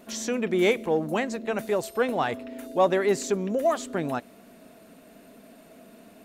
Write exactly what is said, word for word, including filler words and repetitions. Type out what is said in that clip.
Soon to be April, when's it going to feel spring-like? Well, there is some more spring-like.